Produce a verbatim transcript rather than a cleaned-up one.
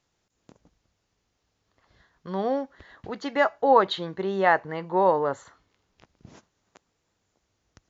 Ну, у тебя очень приятный голос.